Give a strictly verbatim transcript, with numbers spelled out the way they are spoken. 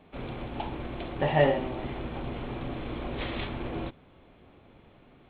The head anyway.